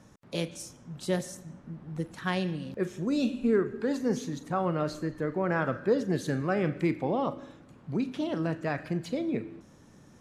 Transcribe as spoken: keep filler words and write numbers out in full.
It's just the timing. If we hear businesses telling us that they're going out of business and laying people off, we can't let that continue.